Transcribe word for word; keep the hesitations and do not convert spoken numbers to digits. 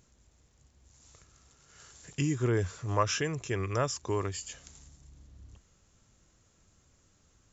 игры машинки на скорость